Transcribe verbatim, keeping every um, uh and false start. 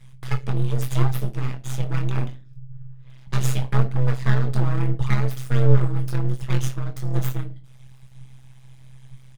Company has told you that, she wondered. As she opened the hall door and paused for a moment on the threshold to listen.